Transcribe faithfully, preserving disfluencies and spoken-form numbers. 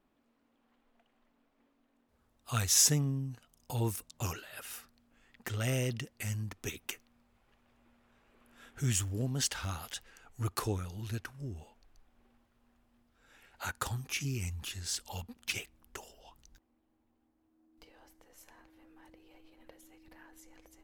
I sing of Olaf, glad and big, whose warmest heart recoiled at war, a conscientious objector. Dios te salve María, llena eres de gracia, el